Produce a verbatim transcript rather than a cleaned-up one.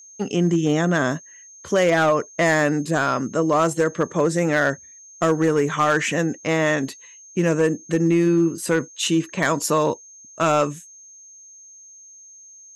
Indiana play out, and um, the laws they're proposing are are really harsh. And and you know the the new sort of chief counsel of